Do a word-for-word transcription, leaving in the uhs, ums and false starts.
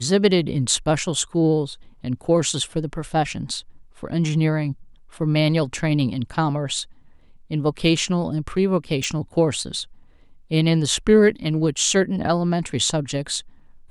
exhibited in special schools and courses for the professions, for engineering, for manual training in commerce, in vocational and pre-vocational courses, and in the spirit in which certain elementary subjects